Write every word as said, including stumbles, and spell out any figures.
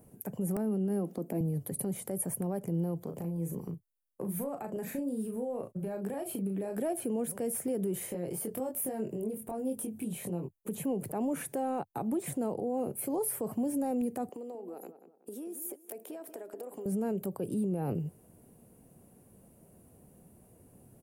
так называемый неоплатонизм. То есть он считается основателем неоплатонизма. В отношении его биографии, библиографии, можно сказать следующее. Ситуация не вполне типична. Почему? Потому что обычно о философах мы знаем не так много. Есть такие авторы, о которых мы знаем только имя.